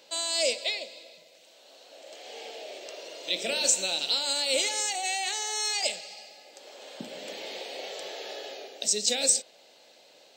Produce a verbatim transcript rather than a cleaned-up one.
Ай, эй. Прекрасно. Ай-яй-яй. А сейчас